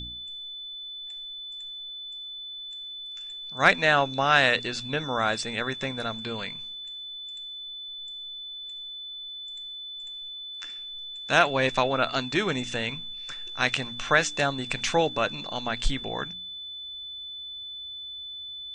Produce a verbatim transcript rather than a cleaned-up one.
Right now, Maya is memorizing everything that I'm doing. That way, if I want to undo anything, I can press down the control button on my keyboard.